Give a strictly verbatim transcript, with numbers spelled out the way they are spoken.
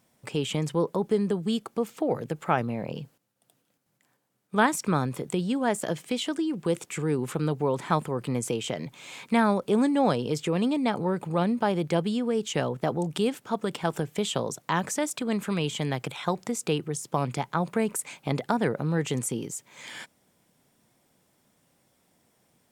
Locations will open the week before the primary. Last month, the U S officially withdrew from the World Health Organization. Now, Illinois is joining a network run by the W H O that will give public health officials access to information that could help the state respond to outbreaks and other emergencies.